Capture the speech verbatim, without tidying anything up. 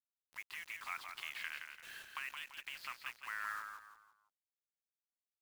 We do declassification, but it needs to be something where